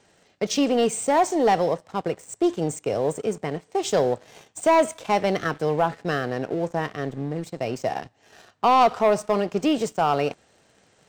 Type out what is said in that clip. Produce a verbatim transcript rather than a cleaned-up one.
Achieving a certain level of public speaking skills is beneficial, says Kevin Abdulrahman, an author and motivator. Our correspondent Khadija Salih